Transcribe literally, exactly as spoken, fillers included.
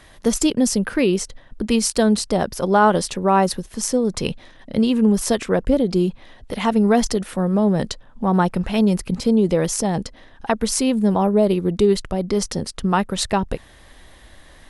The steepness increased, but these stone steps allowed us to rise with facility, and even with such rapidity that, having rested for a moment, while my companions continued their ascent, I perceived them already reduced by distance to microscopic.